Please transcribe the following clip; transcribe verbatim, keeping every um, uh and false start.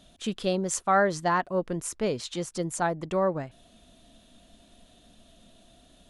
She came as far as that open space just inside the doorway.